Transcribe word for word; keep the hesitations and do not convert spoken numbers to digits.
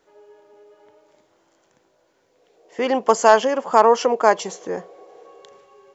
фильм пассажир в хорошем качестве